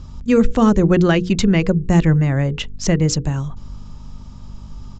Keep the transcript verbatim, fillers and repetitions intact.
"Your father would like you to make a better marriage," said Isabel.